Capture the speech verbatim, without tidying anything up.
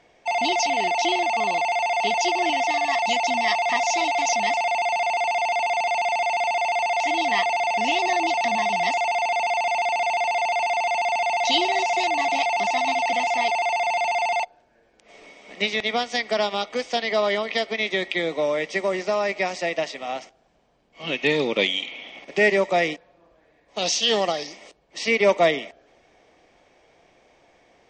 にじゅうきゅうごう越後湯沢行きが発車いたします。次は上野に停まります。黄色い線までお下がりください。にじゅうにばん線からマックス谷川よんひゃくにじゅうきゅうごう越後湯沢行き発車いたします。はい、で、オーライ。で、了解。C オーライ。C 了解。